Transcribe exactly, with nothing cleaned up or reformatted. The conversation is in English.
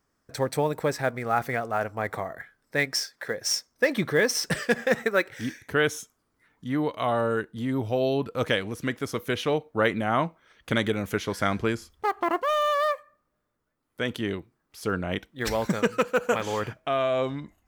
Tortolling Quest had me laughing out loud in my car. Thanks, Chris. Thank you, Chris. Like you, Chris, you are you hold. Okay, let's make this official right now. Can I get an official sound, please? Thank you, Sir Knight. You're welcome, my lord. Um,